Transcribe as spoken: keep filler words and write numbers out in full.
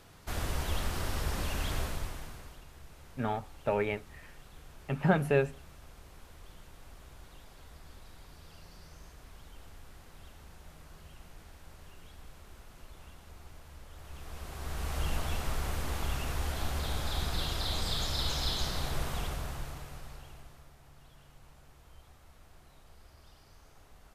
No, todo bien. Entonces,